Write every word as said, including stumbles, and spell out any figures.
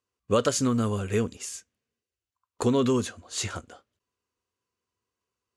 私の名はレオニス。この道場の師範だ。